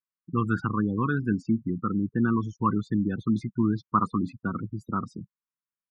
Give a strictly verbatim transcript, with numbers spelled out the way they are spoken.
Los desarrolladores del sitio permiten a los usuarios enviar solicitudes para solicitar registrarse.